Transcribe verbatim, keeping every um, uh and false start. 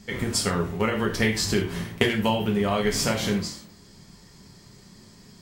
tickets or whatever it takes to get involved in the August sessions.